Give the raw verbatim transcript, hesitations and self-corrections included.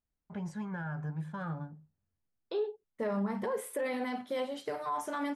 Não pensou em nada, me fala. Então, é tão estranho, né? Porque a gente tem um relacionamento